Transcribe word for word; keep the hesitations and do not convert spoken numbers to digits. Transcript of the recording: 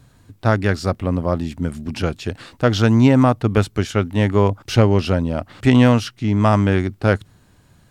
tak jak zaplanowaliśmy w budżecie. Także nie ma to bezpośredniego przełożenia. Pieniążki mamy tak,